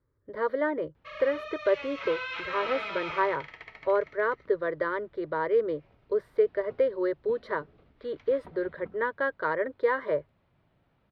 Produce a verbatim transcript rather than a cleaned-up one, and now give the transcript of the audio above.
धवला ने त्रस्त पति को ढाढ़स बंधाया और प्राप्त वरदान के बारे में उससे कहते हुए पूछा कि इस दुर्घटना का कारण क्या है।